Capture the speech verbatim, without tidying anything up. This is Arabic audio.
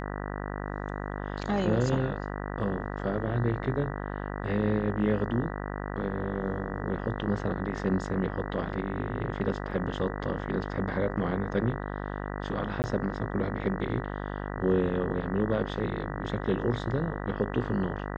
ف أيوه صح. آه، فبعد كده آآ بياخدوه آآ ويحطّوا مثلًا عليه سمسم، يحطّوا عليه في ناس بتحب شطة، في ناس بتحب حاجات معيّنة تانية، ش على حسب مثلًا كل واحد بيحب إيه، و ويعملوه بقى بش بشكل القرص ده ويحطّوه في النار.